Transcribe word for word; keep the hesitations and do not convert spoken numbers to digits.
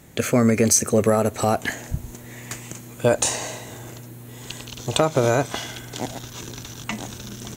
deform against the glabrata pot. But on top of that,